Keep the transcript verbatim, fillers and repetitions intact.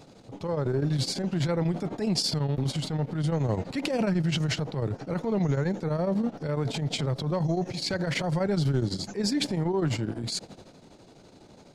ele sempre gera muita tensão no sistema prisional. O que, que era a revista vexatória? Era quando a mulher entrava, ela tinha que tirar toda a roupa e se agachar várias vezes. Existem hoje